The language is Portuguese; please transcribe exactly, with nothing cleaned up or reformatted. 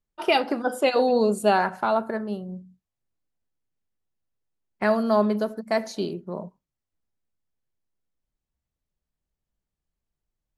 Que é o que você usa? Fala pra mim. É o nome do aplicativo.